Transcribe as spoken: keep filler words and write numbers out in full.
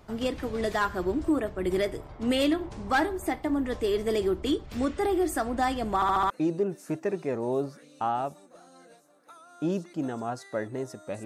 பங்கேற்க உள்ளதாகவும் கூறப்படுகிறது. மேலும் வரும் சட்டமன்ற தேர்தலையொட்டி முத்தரையர் சமுதாய ईद उल फितर के रोज आप ईद की नमाज पढ़ने से पहले